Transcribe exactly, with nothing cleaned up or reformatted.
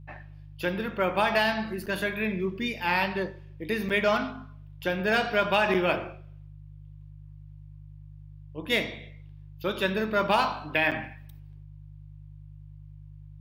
Chandraprabha Dam is constructed in U P and it is made on Chandraprabha River. Okay, so Chandraprabha Dam.